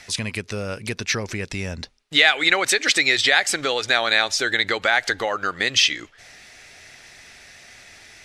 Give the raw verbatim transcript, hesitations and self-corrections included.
is going to get the get the trophy at the end. Yeah, well, you know what's interesting is Jacksonville has now announced they're going to go back to Gardner Minshew.